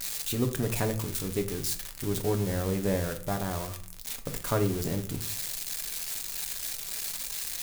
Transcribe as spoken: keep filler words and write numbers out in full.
She looked mechanically for Vickers, who was ordinarily there at that hour, but the cuddy was empty.